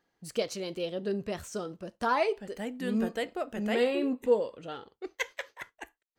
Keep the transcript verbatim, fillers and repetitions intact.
du cacher l'intérêt d'une personne. Peut-être. Peut-être d'une, m- peut-être pas. Peut-être. Même pas, genre.